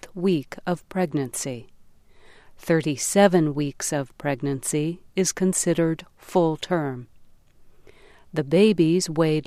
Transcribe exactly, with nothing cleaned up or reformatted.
week of pregnancy. thirty-seven weeks of pregnancy is considered full term. The babies weighed